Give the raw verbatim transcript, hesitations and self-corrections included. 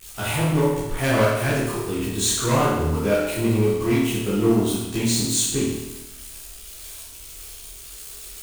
I have not the power adequately to describe them without committing a breach of the laws of decent speech.